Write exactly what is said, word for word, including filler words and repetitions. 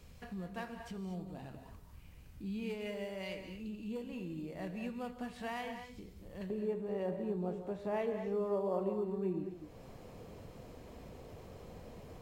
Matava-se um barco. E, e ali havia uma passagem, havia, havia umas passagens ao, ao Rio Rio.